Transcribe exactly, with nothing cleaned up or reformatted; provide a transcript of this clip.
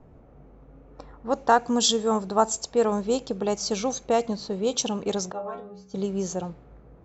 Вот так мы живем в двадцать первом веке, блядь, сижу в пятницу вечером и разговариваю с телевизором.